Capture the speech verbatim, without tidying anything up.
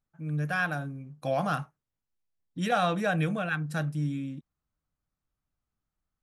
người ta là có mà. Ý là bây giờ nếu mà làm trần thì